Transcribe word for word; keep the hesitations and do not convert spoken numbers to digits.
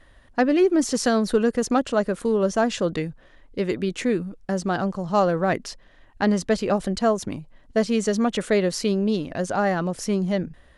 I believe Mister Solmes will look as much like a fool as I shall do, if it be true, as my uncle Harlowe writes, and as Betty often tells me, that he is as much afraid of seeing me as I am of seeing him.